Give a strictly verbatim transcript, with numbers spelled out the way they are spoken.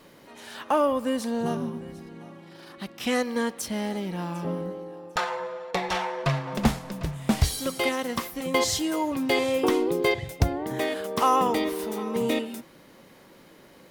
Oh, this love, I cannot tell it all. Look at the things you made, all for me.